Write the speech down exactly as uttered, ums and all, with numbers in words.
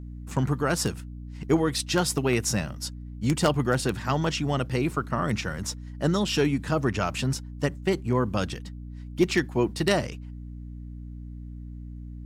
from Progressive. It works just the way it sounds. You tell Progressive how much you want to pay for car insurance, and they'll show you coverage options that fit your budget. Get your quote today